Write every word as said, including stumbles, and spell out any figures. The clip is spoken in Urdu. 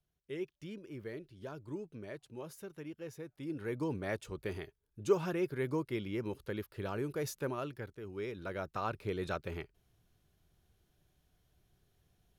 ایک ٹیم ایونٹ یا گروپ میچ مؤثر طریقے سے تین ریگو میچ ہوتے ہیں جو ہر ایک ریگو کے لیے مختلف کھلاڑیوں کا استعمال کرتے ہوئے لگاتار کھیلے جاتے ہیں۔